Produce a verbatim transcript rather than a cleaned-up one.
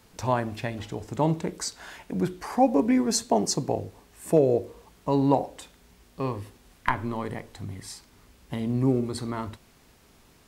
time changed orthodontics. It was probably responsible for a lot of adenoidectomies, an enormous amount.